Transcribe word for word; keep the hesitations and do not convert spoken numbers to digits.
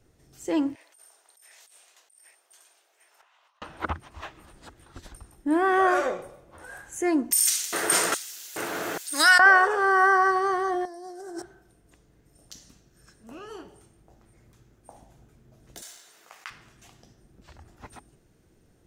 Sing. Ah. Sing. Ah.